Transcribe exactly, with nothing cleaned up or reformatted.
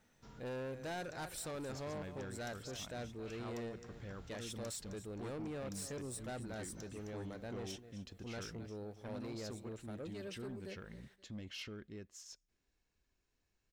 در افسانه ها خب زرتشت در دوره گشتاسپ به دنیا میاد. سه روز قبل از به دنیا اومدنش خونشون رو حاله از نور فرا گرفته بوده